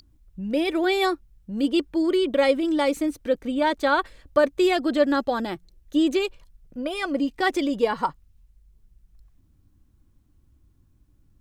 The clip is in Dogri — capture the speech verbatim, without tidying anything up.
में रोहें आं! मिगी पूरी ड्राइविंग लाइसैंस प्रक्रिया चा परतियै गुजरना पौना ऐ की जे में अमरीका चली गेआ हा।